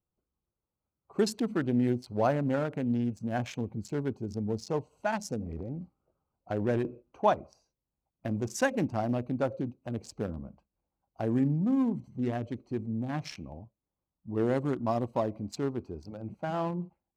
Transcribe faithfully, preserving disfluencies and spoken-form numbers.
Christopher Demuth's Why America Needs National Conservatism was so fascinating, I read it twice. And the second time, I conducted an experiment. I removed the adjective national wherever it modified conservatism and found